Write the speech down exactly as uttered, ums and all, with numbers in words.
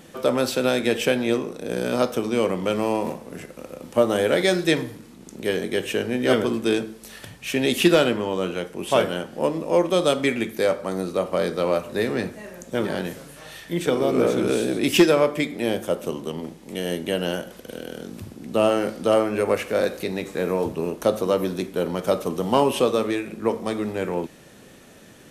Hatta mesela geçen yıl e, hatırlıyorum ben o panayıra geldim. Ge geçen yıl yapıldı. Evet. Şimdi iki tane mi olacak bu Hayır. sene? On, orada da birlikte yapmanızda fayda var değil mi? Evet. Yani İnşallah anlaşırız. İki defa pikniğe katıldım. E, gene e, daha daha önce başka etkinlikleri oldu. Katılabildiklerime katıldım. Mausa'da bir lokma günleri oldu.